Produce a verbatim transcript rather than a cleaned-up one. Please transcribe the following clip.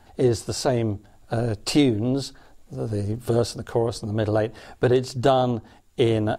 is the same uh, tunes, the, the verse and the chorus and the middle eight, but it's done in